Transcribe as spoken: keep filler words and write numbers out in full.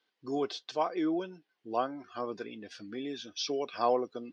Goed twa iuwen lang hawwe der yn de famyljes in soad houliken